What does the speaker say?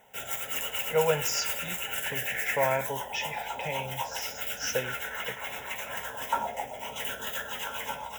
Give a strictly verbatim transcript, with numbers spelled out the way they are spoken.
Go and speak to the tribal chieftains, said the king.